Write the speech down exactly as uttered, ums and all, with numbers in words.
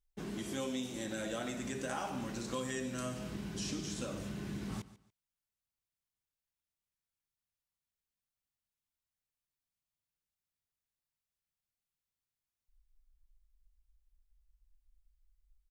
You feel me? And uh, y'all need to get the album or just go ahead and uh, shoot yourself.